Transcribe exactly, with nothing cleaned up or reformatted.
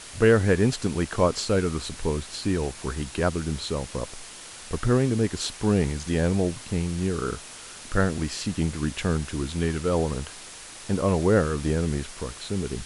Bear had instantly caught sight of the supposed seal, for he gathered himself up, preparing to make a spring as the animal came nearer, apparently seeking to return to his native element, and unaware of the enemy's proximity.